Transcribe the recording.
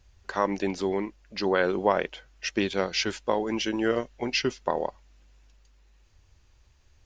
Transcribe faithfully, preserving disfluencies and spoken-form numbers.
bekam den Sohn Joel White, später Schiffbauingenieur und Schiffbauer.